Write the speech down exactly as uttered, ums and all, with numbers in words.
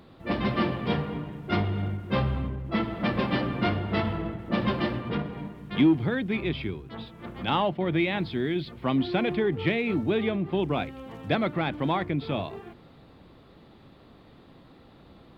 You've heard the issues. Now for the answers from Senator J. William Fulbright, Democrat from Arkansas.